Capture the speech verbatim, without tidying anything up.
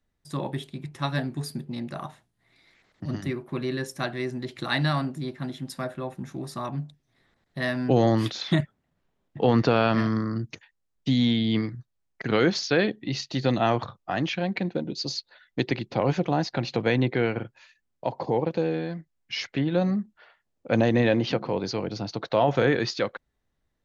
so, ob ich die Gitarre im Bus mitnehmen darf. Und die Mhm. Ukulele ist halt wesentlich kleiner und die kann ich im Zweifel auf dem Schoß haben. Ähm, Und, und ja. ähm, die Größe, ist die dann auch einschränkend, wenn du das mit der Gitarre vergleichst? Kann ich da weniger Akkorde spielen? Äh, nein, nein, nein, nicht Akkorde, sorry, das heißt Oktave. Ist die